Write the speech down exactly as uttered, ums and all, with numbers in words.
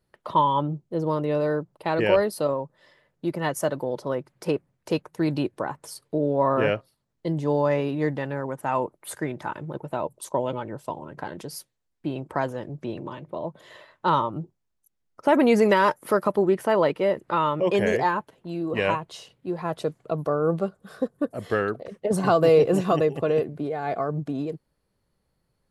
calm is one of the other Yeah. categories. So you can have set a goal to like take take three deep breaths or Yeah. enjoy your dinner without screen time, like without scrolling on your phone and kind of just being present and being mindful. Um, so I've been using that for a couple weeks. I like it. Um, in the Okay. app, you Yeah. hatch you hatch a, a burb A burp. is how they is how they put it, B I R B.